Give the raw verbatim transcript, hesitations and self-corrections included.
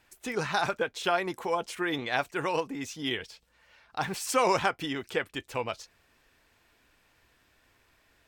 still have that shiny quartz ring after all these years. I'm so happy you kept it, Thomas.